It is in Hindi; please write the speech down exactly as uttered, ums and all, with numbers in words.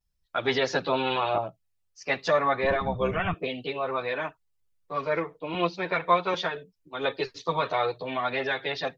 अभी जैसे तुम स्केच और वगैरह वो बोल रहे हो ना, पेंटिंग और वगैरह, तो अगर तुम उसमें कर पाओ तो शायद, मतलब किसको पता, तुम आगे जाके शायद